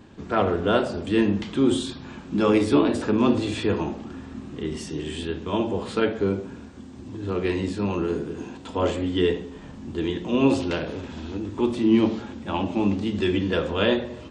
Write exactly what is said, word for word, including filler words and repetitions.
Par-là viennent tous d'horizons extrêmement différents. Et c'est justement pour ça que nous organisons le trois juillet deux mille onze, là, nous continuons les rencontres dites de Ville d'Avray,